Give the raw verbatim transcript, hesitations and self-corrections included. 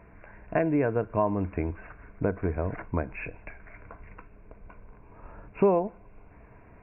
and the other common things that we have mentioned. So,